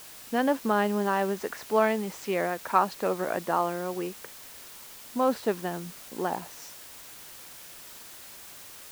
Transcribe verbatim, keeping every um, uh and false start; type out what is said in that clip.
None of mine when I was exploring the Sierra cost over a dollar a week. Most of them less.